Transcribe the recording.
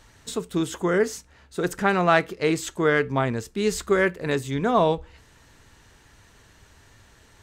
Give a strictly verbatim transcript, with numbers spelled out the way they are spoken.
of two squares. So it's kind of like a squared minus b squared. And as you know,